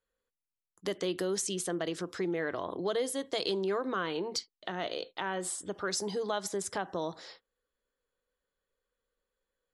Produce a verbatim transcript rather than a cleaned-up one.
that they go see somebody for premarital? What is it that in your mind, uh, as the person who loves this couple,